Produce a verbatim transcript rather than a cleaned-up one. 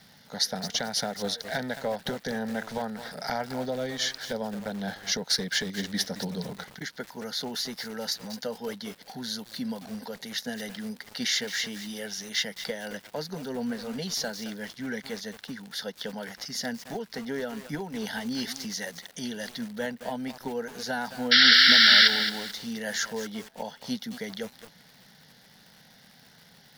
aztán a császárhoz. Ennek a történelmnek van árnyoldala is, de van benne sok szépség és biztató dolog. Püspök úr a szószékről azt mondta, hogy húzzuk ki magunkat, és ne legyünk kisebbségi érzésekkel. Azt gondolom, ez a négyszáz éves gyülekezet kihúzhatja magát, hiszen volt egy olyan jó néhány évtized életükben, amikor Záholny nem arról volt híres, hogy a hitüket gyakorlatilag